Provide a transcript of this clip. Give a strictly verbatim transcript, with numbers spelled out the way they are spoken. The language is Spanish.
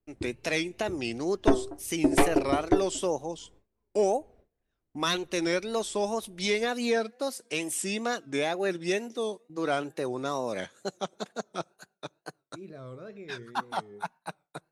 durante treinta minutos sin cerrar los ojos o mantener los ojos bien abiertos encima de agua hirviendo durante una hora. Y la verdad que... Eh...